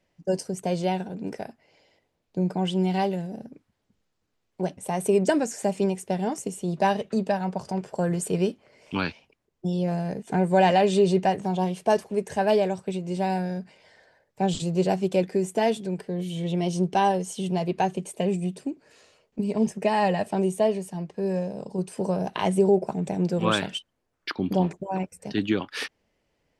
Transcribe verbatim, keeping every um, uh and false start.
d'autres stagiaires. Donc, euh, donc en général, euh, ouais, ça c'est bien parce que ça fait une expérience et c'est hyper, hyper important pour euh, le C V. Ouais. Et euh, enfin voilà, là, j'ai j'ai pas, enfin, j'arrive pas à trouver de travail alors que j'ai déjà, euh, enfin, j'ai déjà fait quelques stages, donc euh, je- j'imagine pas euh, si je n'avais pas fait de stage du tout. Mais en tout cas, à la fin des stages, c'est un peu euh, retour euh, à zéro, quoi, en termes de Ouais, recherche je comprends. d'emploi, C'est et cetera. dur.